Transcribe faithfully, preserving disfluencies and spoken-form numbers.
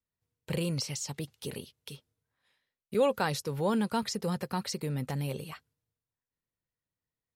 Prinsessa Pikkiriikki. Julkaistu vuonna kaksituhattakaksikymmentäneljä.